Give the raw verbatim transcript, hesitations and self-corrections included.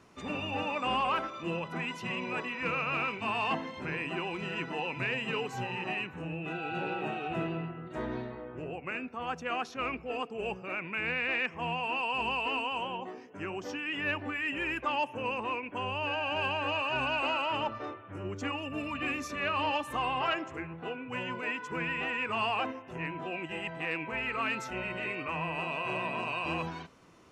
出来，我最亲爱的人啊，没有你我没有幸福。我们大家生活多很美好，有时也会遇到风暴。不久乌云消散，春风微微吹来，天空一片蔚蓝晴朗。